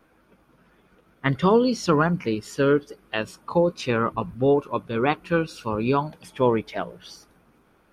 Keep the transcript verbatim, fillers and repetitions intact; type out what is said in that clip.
Antolis currently serves as co-chair of board of directors for Young Storytellers.